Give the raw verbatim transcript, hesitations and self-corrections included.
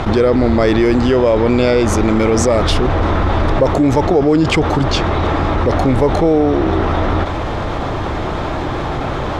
gera mu mayiri yo ngiyo babone izi nimero zacu bakumva ko babonye icyo kurya bakumva ko